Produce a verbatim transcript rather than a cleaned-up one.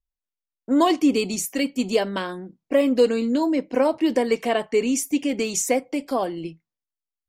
Molti dei distretti di Amman prendono il nome proprio dalle caratteristiche dei sette colli.